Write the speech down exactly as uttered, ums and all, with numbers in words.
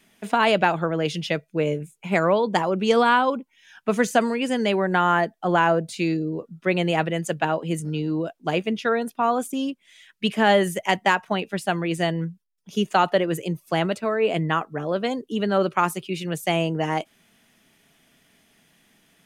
about her relationship with Harold, that would be allowed. But for some reason, they were not allowed to bring in the evidence about his new life insurance policy, because at that point, for some reason, he thought that it was inflammatory and not relevant, even though the prosecution was saying that